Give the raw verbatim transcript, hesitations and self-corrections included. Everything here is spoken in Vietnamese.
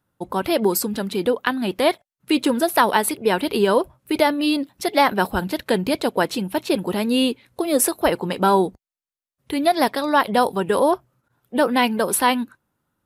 có thể bổ sung trong chế độ ăn ngày Tết vì chúng rất giàu axit béo thiết yếu, vitamin, chất đạm và khoáng chất cần thiết cho quá trình phát triển của thai nhi cũng như sức khỏe của mẹ bầu. Thứ nhất là các loại đậu và đỗ. Đậu nành, đậu xanh.